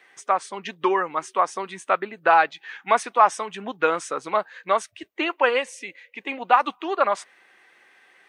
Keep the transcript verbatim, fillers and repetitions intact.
situação de dor, uma situação de instabilidade, uma situação de mudanças. Uma, nós, que tempo é esse que tem mudado tudo a nossa